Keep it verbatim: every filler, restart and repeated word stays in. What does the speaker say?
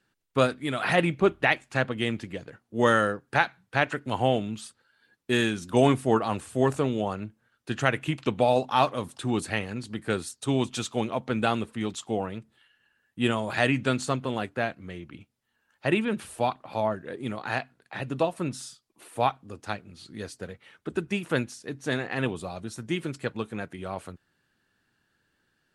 But, you know, had he put that type of game together where Pat, Patrick Mahomes is going for it on fourth and one to try to keep the ball out of Tua's hands because Tua's just going up and down the field scoring. You know, had he done something like that, maybe. Had he even fought hard, you know, had, had the Dolphins fought the Titans yesterday. But the defense, it's and it was obvious. The defense kept looking at the offense.